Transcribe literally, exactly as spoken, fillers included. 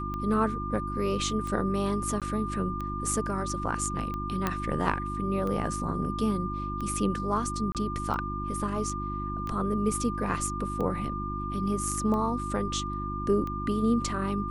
an odd recreation for a man suffering from the cigars of last night, and after that, for nearly as long again, he seemed lost in deep thought, his eyes upon the misty grass before him, and his small French boot beating time